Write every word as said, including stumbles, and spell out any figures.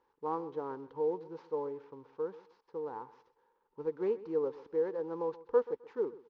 Long John told the story from first to last with a great deal of spirit and the most perfect truth.